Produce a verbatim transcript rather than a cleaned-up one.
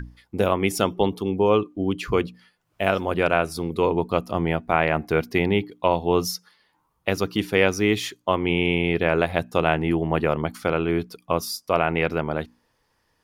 de a mi szempontunkból úgy, hogy elmagyarázzunk dolgokat, ami a pályán történik, ahhoz ez a kifejezés, amire lehet találni jó magyar megfelelőt, az talán érdemel egy